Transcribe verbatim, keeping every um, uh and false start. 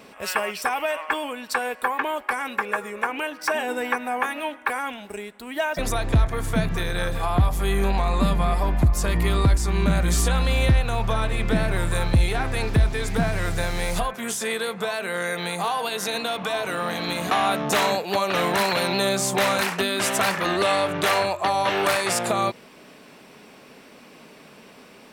Eso ahí sabe dulce como candy. Le di una Mercedes y andaba en un Camry. Tú ya seems like I perfected it. I offer you my love, I hope you take it like some medicine. Tell me ain't nobody better than me. I think that there's better than me. Hope you see the better in me. Always end up better in me. I don't wanna ruin this one. This type of love don't always come.